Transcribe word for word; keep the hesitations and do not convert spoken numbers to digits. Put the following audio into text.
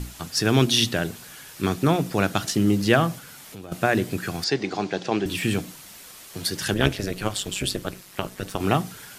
C'est vraiment digital. Maintenant, pour la partie média, on ne va pas aller concurrencer des grandes plateformes de diffusion. On sait très bien que les acquéreurs sont sur ces plateformes-là.